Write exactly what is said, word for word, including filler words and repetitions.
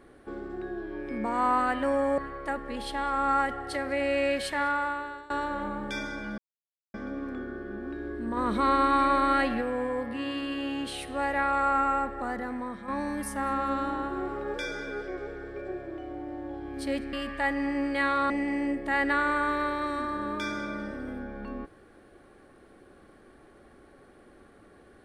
बालोत्तपिशाच्चवेषा महायोगीश्वरा Paramahansa चैतन्यान्तना